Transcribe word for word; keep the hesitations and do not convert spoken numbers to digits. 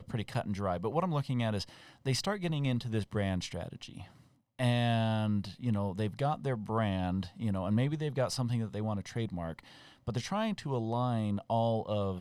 pretty cut and dry. But what I'm looking at is they start getting into this brand strategy. And, you know, they've got their brand, you know, and maybe they've got something that they want to trademark, but they're trying to align all of